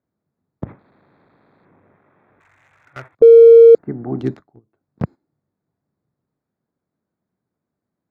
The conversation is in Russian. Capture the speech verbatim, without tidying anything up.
Как по-английски будет кот?